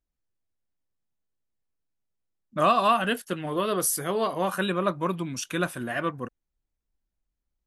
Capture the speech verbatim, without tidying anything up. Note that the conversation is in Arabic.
اه اه عرفت الموضوع ده، بس هو هو خلي بالك برضو المشكله في اللعيبه